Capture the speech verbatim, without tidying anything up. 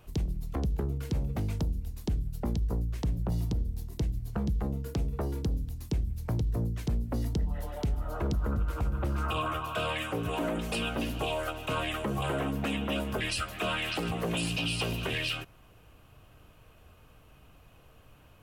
Reason by his force, just a reason.